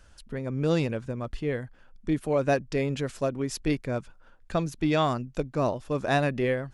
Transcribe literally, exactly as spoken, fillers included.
bring a million of them up here, before that danger flood we speak of comes beyond the Gulf of Anadyr.